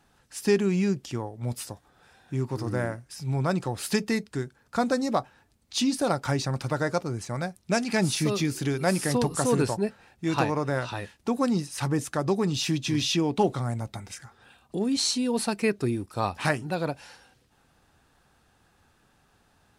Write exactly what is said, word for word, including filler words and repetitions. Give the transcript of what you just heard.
捨てる勇気を持つということで、うん、もう何かを捨てていく、簡単に言えば小さな会社の戦い方ですよね。何かに集中する、何かに特化するというところで、はいはい、どこに差別化、どこに集中しようとお考えになったんですか？美味しいお酒というか、はい、だから